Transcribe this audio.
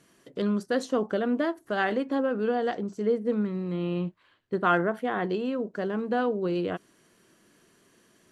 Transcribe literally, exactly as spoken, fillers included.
المستشفى والكلام ده. فعيلتها بقى بيقولوا لها لا انت لازم ان تتعرفي عليه والكلام ده.